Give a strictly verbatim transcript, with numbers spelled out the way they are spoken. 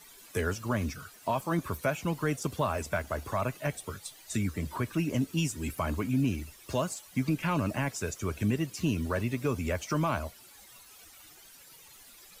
There's Grainger, offering professional-grade supplies backed by product experts so you can quickly and easily find what you need. Plus, you can count on access to a committed team ready to go the extra mile